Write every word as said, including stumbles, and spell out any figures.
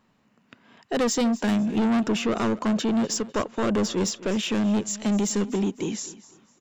At the same time, we want to show our continued support for those with special needs and disabilities.